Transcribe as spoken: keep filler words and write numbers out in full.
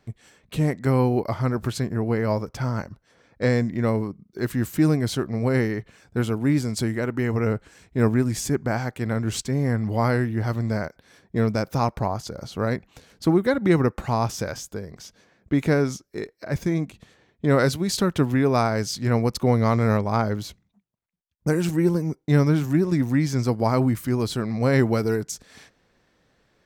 can't go one hundred percent your way all the time. And, you know, if you're feeling a certain way, there's a reason. So you got to be able to, you know, really sit back and understand why are you having that, you know, that thought process, right? So we've got to be able to process things, because it, I think, you know, as we start to realize, you know, what's going on in our lives, there's really, you know, there's really reasons of why we feel a certain way, whether it's,